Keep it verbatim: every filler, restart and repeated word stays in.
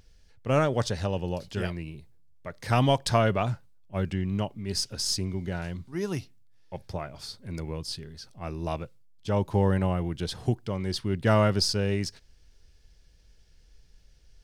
But I don't watch a hell of a lot during yep. the year. But come October, I do not miss a single game. Really? Of playoffs in the World Series. I love it. Joel Corey and I were just hooked on this. We would go overseas.